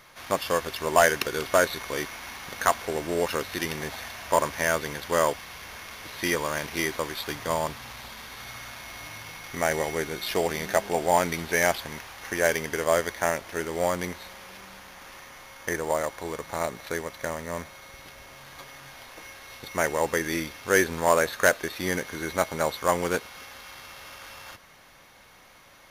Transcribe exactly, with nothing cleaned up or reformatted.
Not sure if it's related, but there's basically a cupful of water sitting in this bottom housing as well. The seal around here is obviously gone. It may well be that it's shorting a couple of windings out and creating a bit of overcurrent through the windings. Either way, I'll pull it apart and see what's going on. This may well be the reason why they scrapped this unit, because there's nothing else wrong with it.